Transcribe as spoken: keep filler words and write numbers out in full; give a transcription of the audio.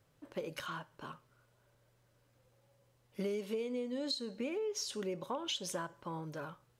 et grappins. Les vénéneuses baies sous les branches appendent.